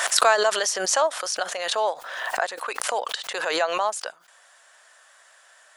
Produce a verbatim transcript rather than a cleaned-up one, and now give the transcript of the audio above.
Squire Lovelace himself was nothing at all, but a quick thought to her young master.